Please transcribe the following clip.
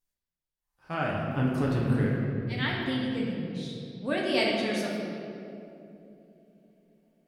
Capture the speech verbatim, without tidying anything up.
Hi, I'm Clinton Crew. And I'm Deepika Ganesh. We're the editors of